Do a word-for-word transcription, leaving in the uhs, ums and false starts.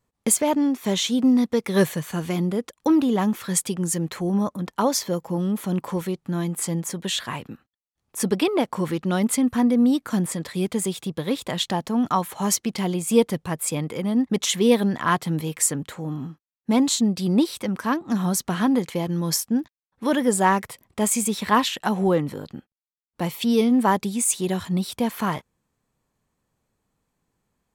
Es werden verschiedene Begriffe verwendet, um die langfristigen Symptome und Auswirkungen von Covid neunzehn zu beschreiben. Zu Beginn der Covid neunzehn Pandemie konzentrierte sich die Berichterstattung auf hospitalisierte PatientInnen mit schweren Atemwegssymptomen. Menschen, die nicht im Krankenhaus behandelt werden mussten, wurde gesagt, dass sie sich rasch erholen würden. Bei vielen war dies jedoch nicht der Fall.